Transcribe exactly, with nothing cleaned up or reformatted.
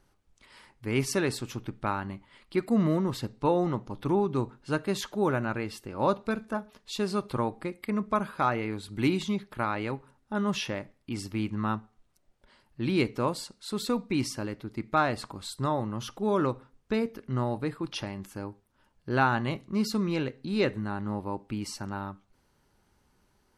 Vesele so čo ti pane, kje munu se polno potrudu, za ke škola nareste odprta, še z otroke, ki no parhajajo z bližnjih krajev, a no še iz Vidma. Letos so se upisale tudi paesko osnovno školo pet novih učencev. Lane niso imeli jedna nova upisana.